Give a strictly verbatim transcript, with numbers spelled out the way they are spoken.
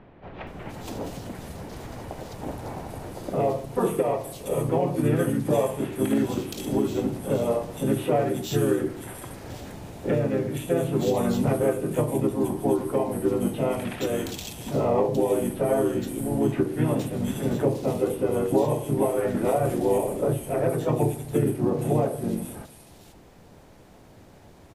Uh, first off, uh, going through the interview process for me was, was an, uh, an exciting period and an extensive one. And I've had a couple different reporters call me during the time and say, uh, well, are you tired? What's your feelings? And, and a couple times I said, well, it's a lot of anxiety. Well, I, I had a couple of days to reflect. And